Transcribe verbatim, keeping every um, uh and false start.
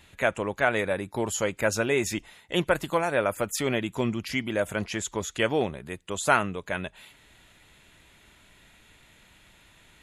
Il mercato locale era ricorso ai casalesi e in particolare alla fazione riconducibile a Francesco Schiavone, detto Sandokan.